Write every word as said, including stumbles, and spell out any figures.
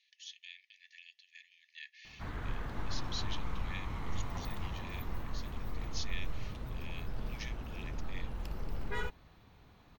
působí a nedělá to věrohodně. Myslím si, že to je vzbuzení, že se demokracie může odhalit i